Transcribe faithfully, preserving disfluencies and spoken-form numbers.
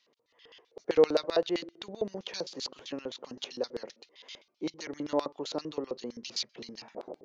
Pero Lavalle tuvo muchas discusiones con Chilavert y terminó acusándolo de indisciplina.